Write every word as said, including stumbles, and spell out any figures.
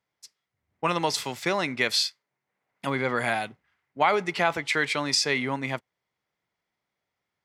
one of the most fulfilling gifts that we've ever had. Why would the Catholic Church only say you only have